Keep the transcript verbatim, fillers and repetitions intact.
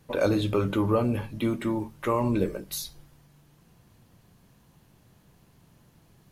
Eligible to run due to term limits.